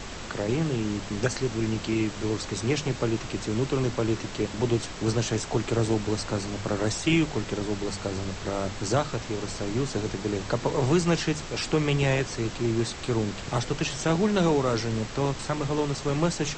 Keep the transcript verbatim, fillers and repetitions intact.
країни, і дослідники білоруської знешньої політики, ці внутрішньої політики будуть визначати, скільки разів було сказано про Росію, скільки разів було сказано про Захід, Євросоюз і так далі. Каб визначити, що міняється, які є кірунки. А що тичиться агульного ураження, то саме головний свій меседж